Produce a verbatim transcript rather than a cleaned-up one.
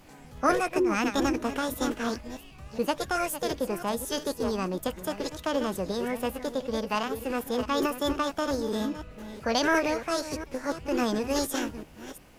音楽のアンテナの高い先輩。ふざけ倒してるけど最終的にはめちゃくちゃクリティカルな助言を授けてくれるバランスの先輩の先輩たるゆえん。これもローファイヒップホップの エヌブイ じゃん。